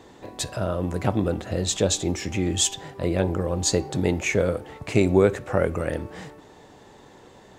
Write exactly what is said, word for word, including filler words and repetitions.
Um, the government has just introduced a Younger Onset Dementia Key Worker program.